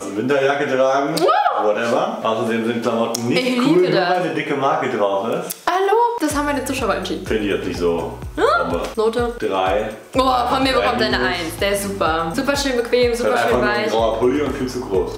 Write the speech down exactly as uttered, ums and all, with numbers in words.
Winterjacke tragen, whatever. Außerdem sind Klamotten nicht ich cool, nur weil eine dicke Marke drauf ist. Hallo, das haben meine Zuschauer entschieden. Finde ich jetzt nicht so. Hm? Note? drei. Oh, von mir bekommt er eine eins. Der ist super. Super schön bequem, super schön weich. Ein grauer Pulli und viel zu groß.